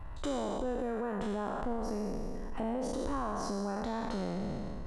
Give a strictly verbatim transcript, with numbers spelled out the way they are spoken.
Strawberry went without pausing, as the parson went after him.